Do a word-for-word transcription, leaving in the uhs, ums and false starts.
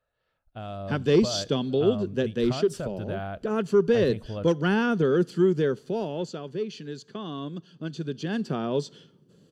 Uh, Have they but, stumbled um, that the they should fall? That, God forbid. Think, but rather, through their fall, salvation is come unto the Gentiles,